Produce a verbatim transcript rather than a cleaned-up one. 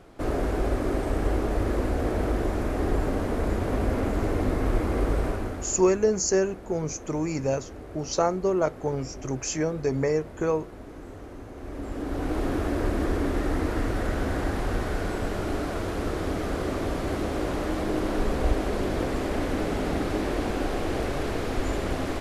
Suelen ser construidas usando la construcción de Merkle.